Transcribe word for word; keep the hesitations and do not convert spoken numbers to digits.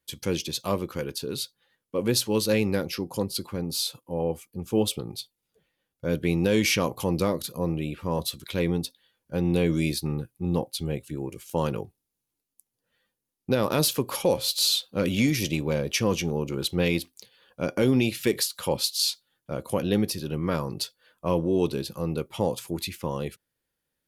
to prejudice other creditors, but this was a natural consequence of enforcement. There had been no sharp conduct on the part of the claimant and no reason not to make the order final. Now, as for costs, uh, usually where a charging order is made, uh, only fixed costs, uh, quite limited in amount, are awarded under Part forty-five.